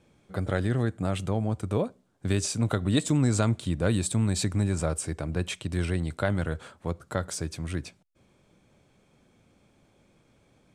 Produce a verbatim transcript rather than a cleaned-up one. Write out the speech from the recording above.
контролировать наш дом от и до? Ведь, ну, как бы есть умные замки, да, есть умные сигнализации, там, датчики движений, камеры. Вот как с этим жить?